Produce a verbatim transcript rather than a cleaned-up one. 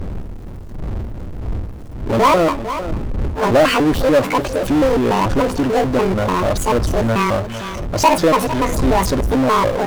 والله حبيبي فيها حاجات كتير كتير جدا أثرت فينا أثرت فيها أثرت فينا